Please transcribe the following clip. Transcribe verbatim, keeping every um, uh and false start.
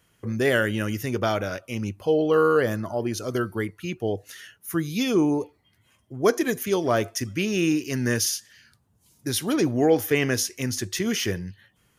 from there, you know, you think about uh, Amy Poehler and all these other great people. For you, what did it feel like to be in this, this really world famous institution